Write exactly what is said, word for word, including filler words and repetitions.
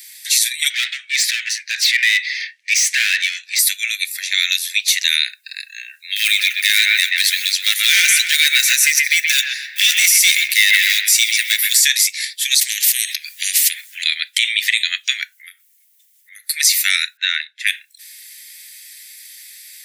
Io quando ho visto la presentazione di stadio, ho visto quello che faceva lo switch da uh, monitor grande, ho preso uno smartphone, guarda, sta sì, sì, oh sì, perché eh, sì, per la versione sì, sullo smartphone, ma vaffanculo, ma che mi frega, ma, ma, ma, ma come si fa, dai, cioè